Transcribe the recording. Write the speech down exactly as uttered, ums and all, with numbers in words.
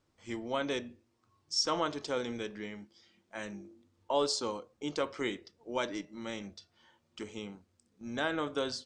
He wanted someone to tell him the dream and also interpret what it meant to him. None of those